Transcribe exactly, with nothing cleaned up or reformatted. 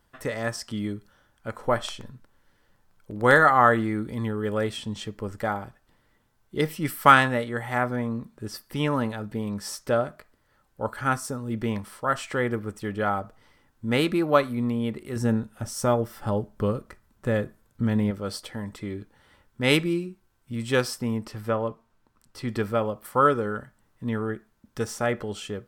to ask you a question. Where are you in your relationship with God? If you find that you're having this feeling of being stuck or constantly being frustrated with your job, maybe what you need isn't a self-help book that many of us turn to. Maybe you just need to develop to develop further in your discipleship